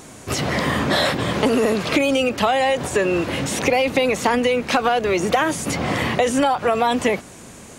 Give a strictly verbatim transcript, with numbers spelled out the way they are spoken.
And then cleaning toilets and scraping, sanding covered with dust is not romantic.